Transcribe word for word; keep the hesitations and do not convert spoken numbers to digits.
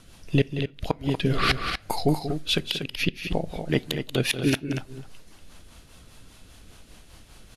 Les, les premiers deux groupes se qualifient pour les quarts de finale.